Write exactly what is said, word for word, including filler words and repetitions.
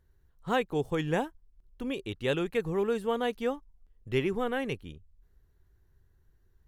হাই কৌশল্যা, তুমি এতিয়ালৈকে ঘৰলৈ যোৱা নাই কিয়? দেৰি হোৱা নাই নেকি?